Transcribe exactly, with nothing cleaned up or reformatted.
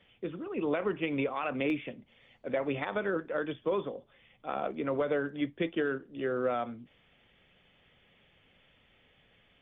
is really leveraging the automation that we have at our, our disposal. Uh, you know, whether you pick your your um,